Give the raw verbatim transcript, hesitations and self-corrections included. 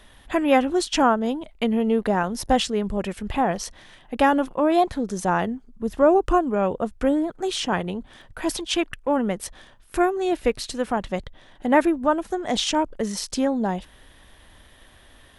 Henrietta was charming in her new gown, specially imported from Paris, a gown of oriental design, with row upon row of brilliantly shining, crescent-shaped ornaments firmly affixed to the front of it, and every one of them as sharp as a steel knife.